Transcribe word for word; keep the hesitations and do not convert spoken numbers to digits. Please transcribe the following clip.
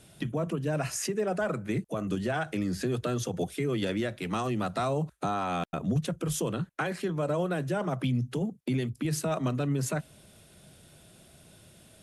veinticuatro, ya a las siete de la tarde, cuando ya el incendio estaba en su apogeo y había quemado y matado a muchas personas, Ángel Barahona llama a Pinto y le empieza a mandar mensajes